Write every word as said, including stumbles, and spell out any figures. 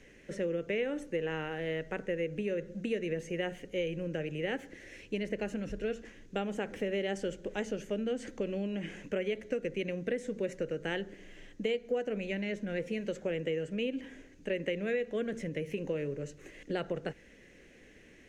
europeos de la eh, parte de bio, biodiversidad e inundabilidad, y en este caso nosotros vamos a acceder a esos, a esos fondos con un proyecto que tiene un presupuesto total de cuatro millones novecientos cuarenta y dos mil treinta y nueve coma ochenta y cinco euros. La aportación